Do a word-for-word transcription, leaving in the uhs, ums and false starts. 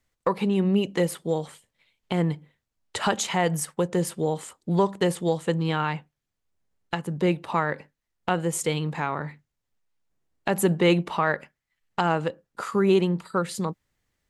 Or can you meet this wolf and touch heads with this wolf, look this wolf in the eye? That's a big part of the staying power. That's a big part of creating personal